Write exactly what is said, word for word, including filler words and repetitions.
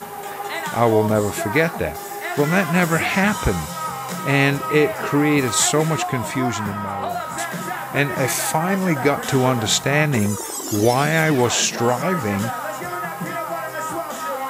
I will never forget that. Well, that never happened. And it created so much confusion in my life. And I finally got to understanding why I was striving